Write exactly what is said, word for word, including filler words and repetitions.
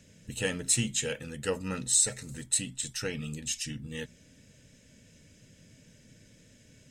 became a teacher in the Government Secondary Teacher Training Institute near